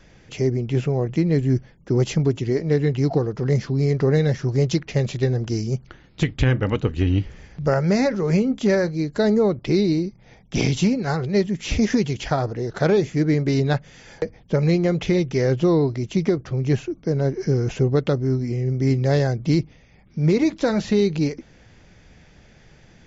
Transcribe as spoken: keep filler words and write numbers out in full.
Chebin Dison or Dinner to a Chimbuchi, Nedun Ducolo, Dolin Shuin, Dolina Shugan, Chick Tensi Denham Gay. Chick Temp, but of Gay. But Mad Rohinja Ganyo tea, Gaji, now Nedu Chifu Chabre, Kare Shubin Bina, Dominium Te Gazo, Gichik Tunjus, Surbatabu in Binayan D. Mirik Tangsegi.